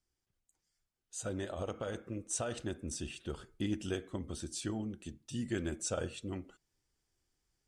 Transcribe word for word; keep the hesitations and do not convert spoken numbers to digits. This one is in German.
Seine Arbeiten zeichneten sich durch edle Komposition, gediegene Zeichnung